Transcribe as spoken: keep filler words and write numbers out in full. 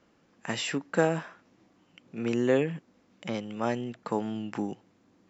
Ashoka Bellur and Mankombu